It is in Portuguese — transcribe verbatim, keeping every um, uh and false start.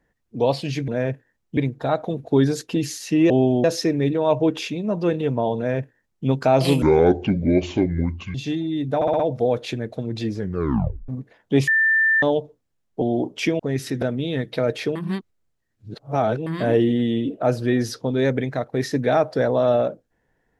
Gosto de, né, brincar com coisas que se assemelham à rotina do animal, né? No caso, o É, gato gosta muito de dar ao bote, né? Como dizem, né? Então, o, tinha uma conhecida minha que ela tinha um uhum, raro. Aí, às vezes, quando eu ia brincar com esse gato, ela